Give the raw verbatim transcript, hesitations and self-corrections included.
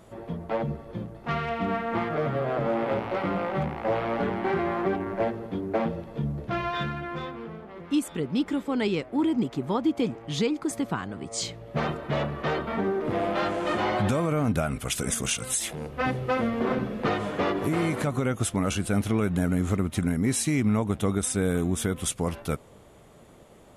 Ispred mikrofona je urednik i voditelj Željko Stefanović. Dobar vam dan, poštovani slušalci. I kako rekao smo u našoj centralnoj dnevnoj informativnoj emisiji, mnogo toga se u svetu sporta